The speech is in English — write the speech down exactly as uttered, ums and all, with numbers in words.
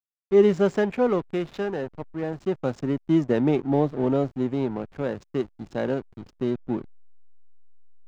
It is the central location and comprehensive facilities that make most owners living in mature estates decided to stay put.